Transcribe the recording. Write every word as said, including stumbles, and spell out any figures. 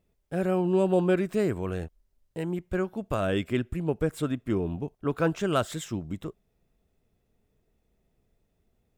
Era un uomo meritevole e mi preoccupai che il primo pezzo di piombo lo cancellasse subito.